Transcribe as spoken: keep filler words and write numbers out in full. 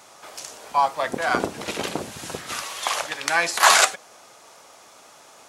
hawk like that. Get a nice